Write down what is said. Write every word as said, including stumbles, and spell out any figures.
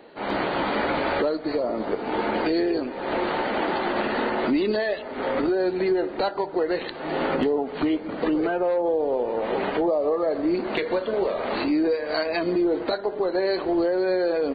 prácticamente. Eh, vine de Libertad Cocueré. Yo fui primero jugador allí. ¿Qué puesto jugaba? Sí, de, en Libertad Cocueré jugué de